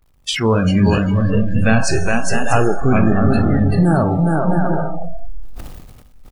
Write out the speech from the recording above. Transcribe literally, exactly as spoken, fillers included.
Destroy music. That's it. That's it. I will prove it. No, no, no.